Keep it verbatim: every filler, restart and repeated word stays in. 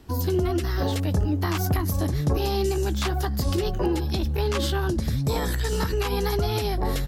In den Arschbecken, das kannst du wie eine Mutsche verknicken. Ich bin schon jahrelang in der Nähe